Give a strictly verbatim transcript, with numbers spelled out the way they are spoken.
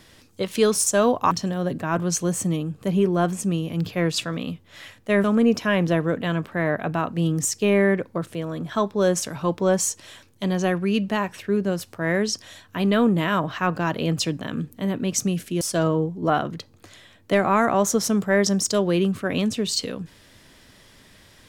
It feels so awesome to know that God was listening, that He loves me and cares for me. There are so many times I wrote down a prayer about being scared or feeling helpless or hopeless, and as I read back through those prayers, I know now how God answered them, and it makes me feel so loved. There are also some prayers I'm still waiting for answers to.